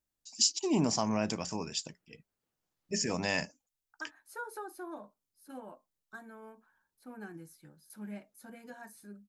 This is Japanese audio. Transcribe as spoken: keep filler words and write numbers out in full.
七人の侍とかそうでしたっけ？ですよね。あ、そうそうそう、そう、あの、そうなんですよ。それ、それがすっ